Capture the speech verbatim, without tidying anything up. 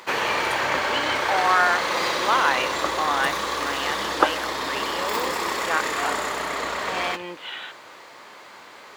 We are live on Miami Mike Radio dot com. And